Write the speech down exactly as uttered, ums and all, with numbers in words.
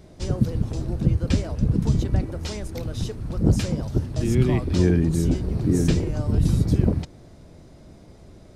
Beauty, beauty, dude. Beauty.